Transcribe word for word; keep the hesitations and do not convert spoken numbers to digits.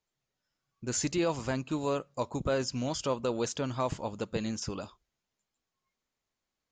The city of Vancouver occupies most of the western half of the peninsula.